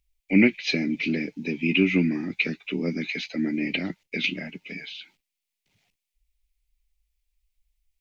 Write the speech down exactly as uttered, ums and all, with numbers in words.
Un exemple de virus humà que actua d'aquesta manera és l'herpes.